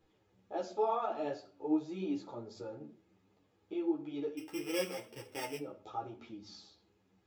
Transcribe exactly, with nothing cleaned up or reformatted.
As far as Ozzy is concerned, it would be the equivalent of performing a party piece.